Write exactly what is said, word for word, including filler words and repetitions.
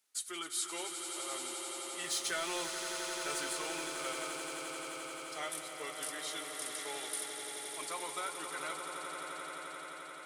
It's Philip Scope. Um, each channel has its own uh, time per division control. On top of that, you can have